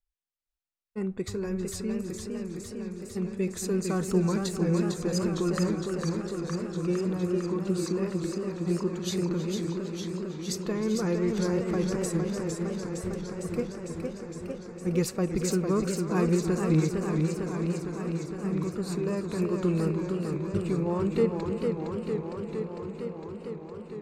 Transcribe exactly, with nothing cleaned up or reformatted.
And pixel I will see, and pixels are too much, too much, press control Z, again I will go to select, then go to shrink again, this time I will try five pixels, okay, I guess five pixel works, I will press delete, and go to select and go to none, if you want it,